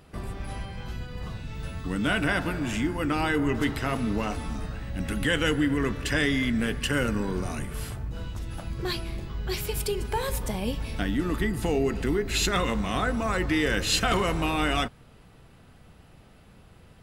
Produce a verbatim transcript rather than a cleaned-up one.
When that happens, you and I will become one, and together we will obtain eternal life. My... my fifteenth birthday? Are you looking forward to it? So am I, my dear. So am I. I